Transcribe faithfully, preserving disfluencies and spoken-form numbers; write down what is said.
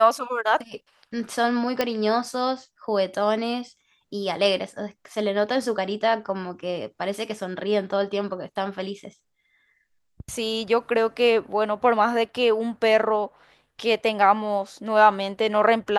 Oso, ¿verdad? Sí, son muy cariñosos, juguetones y alegres. Es- Se le nota en su carita como que parece que sonríen todo el tiempo, que están felices. Sí, yo creo que, bueno, por más de que un perro que tengamos nuevamente no reemplace